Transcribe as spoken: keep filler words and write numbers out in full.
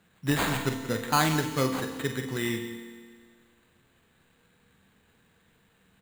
This is the, the kind of folks that typically